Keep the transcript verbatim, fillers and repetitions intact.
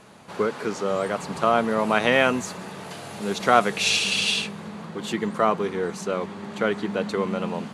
quick because uh, I got some time here on my hands, and there's traffic shh, which you can probably hear, so try to keep that to a minimum.